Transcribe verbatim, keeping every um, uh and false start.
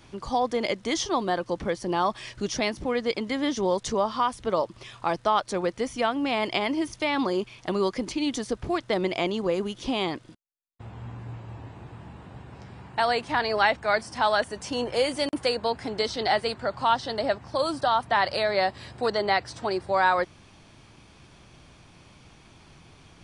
and called in additional medical personnel who transported the individual to a hospital. Our thoughts are with this young man and his family, and we will continue to support them in any way we can. L A County lifeguards tell us the teen is in stable condition. As a precaution, they have closed off that area for the next twenty-four hours.